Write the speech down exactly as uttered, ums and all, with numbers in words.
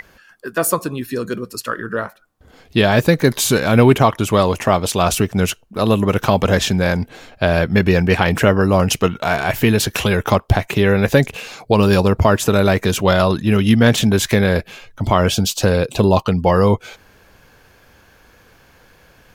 that's something you feel good with to start your draft. Yeah, I think it's, I know we talked as well with Travis last week, and there's a little bit of competition then, uh, maybe in behind Trevor Lawrence, but I, I feel it's a clear-cut pick here. And I think one of the other parts that I like as well, you know, you mentioned this kind of comparisons to, to Luck and Burrow.